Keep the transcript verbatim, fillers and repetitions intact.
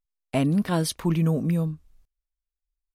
Andengrads polynomium.